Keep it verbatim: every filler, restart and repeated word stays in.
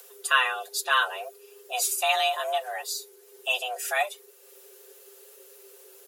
tailed starling is fairly omnivorous, eating fruit,